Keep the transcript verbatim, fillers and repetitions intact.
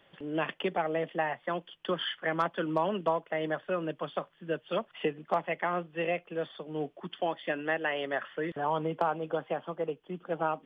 marqué par l'inflation qui touche vraiment tout le monde. Donc, la M R C, on n'est pas sorti de ça. C'est une conséquence directe là, sur nos coûts de fonctionnement de la M R C. Là, on est en négociation collective présente